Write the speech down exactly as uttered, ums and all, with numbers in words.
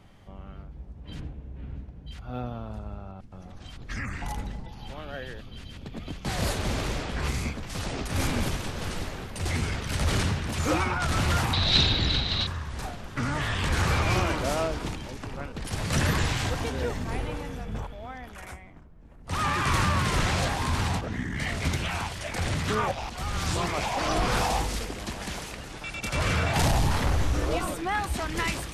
Uh, one right here. Look at you hiding in the corner. You smell so nice.